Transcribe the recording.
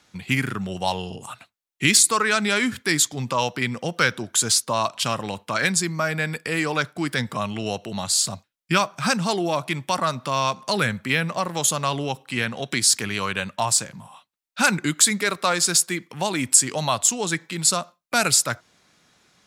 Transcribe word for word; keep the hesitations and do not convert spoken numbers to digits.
hirmuvallan. Historian ja yhteiskuntaopin opetuksesta Charlotta ensimmäinen ei ole kuitenkaan luopumassa, ja hän haluaakin parantaa alempien arvosanaluokkien opiskelijoiden asemaa. Hän yksinkertaisesti valitsi omat suosikkinsa pärstä